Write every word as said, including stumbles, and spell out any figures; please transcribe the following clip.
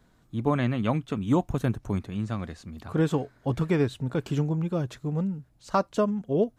이번에는 영 점 이오 퍼센트포인트 인상을 했습니다. 그래서 어떻게 됐습니까? 기준금리가 지금은 사 점 오?